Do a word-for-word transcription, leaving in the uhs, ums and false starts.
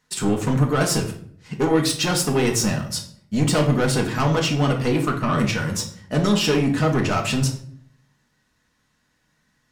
Tool from Progressive. It works just the way it sounds. You tell Progressive how much you want to pay for car insurance, and they'll show you coverage options